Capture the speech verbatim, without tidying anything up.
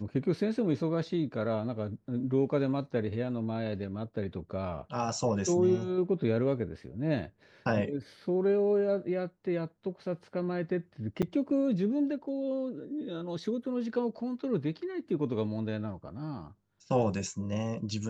結局先生も忙しいから、なんか廊下で待ったり、部屋の前で待ったりとか、ああ、そうですそうね。いうことをやるわけですよね。はい。で、それをや、やって、やっとさ、捕まえてって、結局自分でこう、あの、仕事の時間をコントロールできないっていうことが問題なのかな。そうですね。自分